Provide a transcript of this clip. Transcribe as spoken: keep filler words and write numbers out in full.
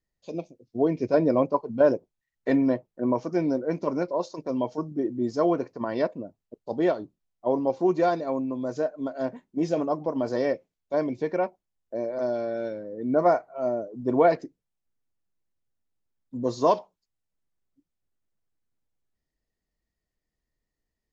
خدنا في بوينت تانية لو انت واخد بالك، ان المفروض ان الانترنت اصلا كان المفروض بي- بيزود اجتماعياتنا الطبيعي، او المفروض يعني، او انه مزا... م- آه، ميزه من اكبر مزاياه. فاهم الفكره؟ آه، آه، انما آه، دلوقتي بالظبط.